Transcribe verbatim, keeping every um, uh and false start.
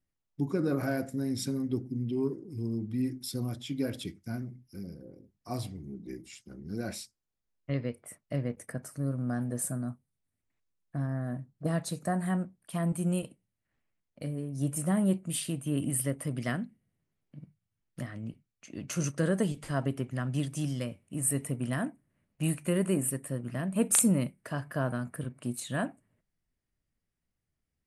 Bu kadar hayatına insanın dokunduğu e, bir sanatçı gerçekten e, az bulunur diye düşünüyorum. Ne dersin? Evet, evet katılıyorum ben de sana. Ee, Gerçekten hem kendini e, yediden yetmiş yediye izletebilen, yani ç- çocuklara da hitap edebilen, bir dille izletebilen, büyüklere de izletebilen, hepsini kahkahadan kırıp geçiren